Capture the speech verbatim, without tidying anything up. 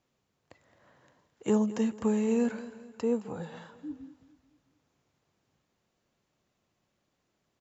лдпр тв